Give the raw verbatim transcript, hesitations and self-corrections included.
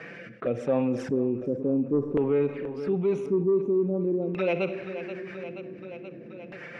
कसम से कसम से सुबह सुबह सुबह से ना मेरे अंदर ऐसा